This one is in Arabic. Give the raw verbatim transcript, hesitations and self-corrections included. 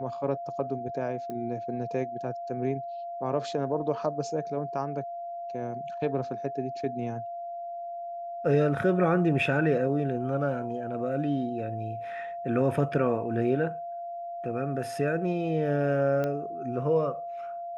مؤخرة التقدم بتاعي في ال- في النتائج بتاعة التمرين. معرفش، أنا برضو حابب أسألك لو أنت عندك آه، خبرة في الحتة دي تفيدني يعني. هي الخبرة عندي مش عالية قوي، لأن أنا يعني أنا بقالي يعني اللي هو فترة قليلة. تمام، بس يعني آه، اللي هو